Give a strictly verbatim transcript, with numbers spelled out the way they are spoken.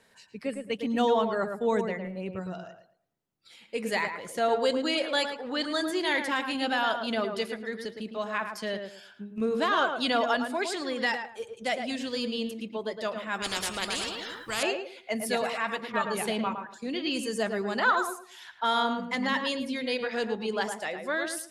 because they can no longer afford their neighborhood. Exactly. So when we, like, when Lindsay and I are talking about, you know, different groups of people have to move out, you know, unfortunately that, that usually means people that don't have enough money, right? And so haven't had the same opportunities as everyone else. Um, and that means your neighborhood will be less diverse.